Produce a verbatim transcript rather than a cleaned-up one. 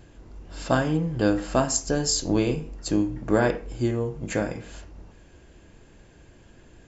Find The fastest Way to Bright Hill Drive